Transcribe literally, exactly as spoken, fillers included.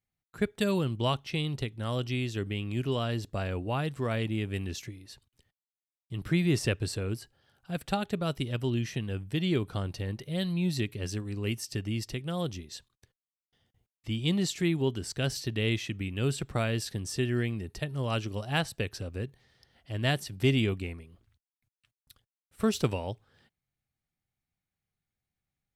Crypto and blockchain technologies are being utilized by a wide variety of industries. In previous episodes, I've talked about the evolution of video content and music as it relates to these technologies. The industry we'll discuss today should be no surprise considering the technological aspects of it, and that's video gaming. First of all,